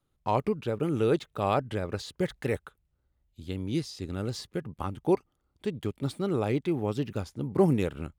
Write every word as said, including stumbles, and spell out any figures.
Auto ڈرائیورن لٲج کار drivers پیٹھ کرٛیکھ ییٚمۍ یہ سگنلس پیٹھ بنٛد کوٚر تہٕ دیُتنس نہٕ لایٹہٕ وۄزٕج گژھنہٕ برٛۄنٛہہ نیرنہٕ۔